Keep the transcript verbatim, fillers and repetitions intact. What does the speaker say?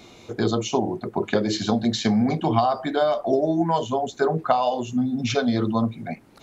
certeza absoluta, porque a decisão tem que ser muito rápida ou nós vamos ter um caos em janeiro do ano que vem.